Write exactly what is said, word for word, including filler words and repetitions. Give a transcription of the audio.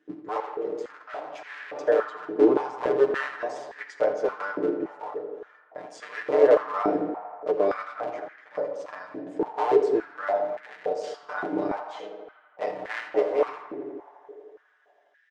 Food has never been less expensive than before, and so we made a run about one hundred points, and for all to run us that much, and they